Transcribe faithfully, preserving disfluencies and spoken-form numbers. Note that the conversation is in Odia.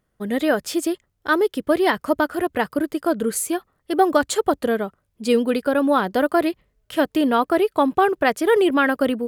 ମନରେ ଅଛି ଯେ ଆମେ କିପରି ଆଖପାଖର ପ୍ରାକୃତିକ ଦୃଶ୍ୟ ଏବଂ ଗଛପତ୍ରର, ଯେଉଁଗୁଡ଼ିକର ମୁଁ ଆଦର କରେ, କ୍ଷତି ନକରି କମ୍ପାଉଣ୍ଡ୍ ପ୍ରାଚୀର ନିର୍ମାଣ କରିବୁ।